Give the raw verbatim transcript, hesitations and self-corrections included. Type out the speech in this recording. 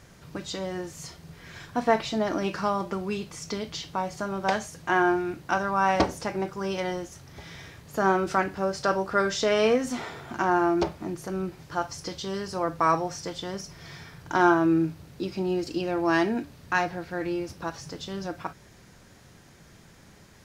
which is affectionately called the wheat stitch by some of us. Um, otherwise, technically it is some front post double crochets um, and some puff stitches or bobble stitches. Um, you can use either one. I prefer to use puff stitches or puff